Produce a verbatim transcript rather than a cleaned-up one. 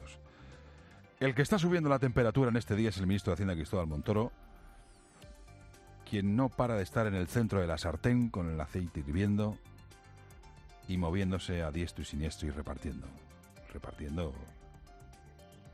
impuestos. El que está subiendo la temperatura en este día es el ministro de Hacienda, Cristóbal Montoro, quien no para de estar en el centro de la sartén con el aceite hirviendo y moviéndose a diestro y siniestro y repartiendo, repartiendo